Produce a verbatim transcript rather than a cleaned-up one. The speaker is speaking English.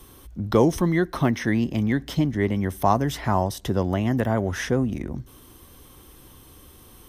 Go from your country and your kindred and your father's house to the land that I will show you.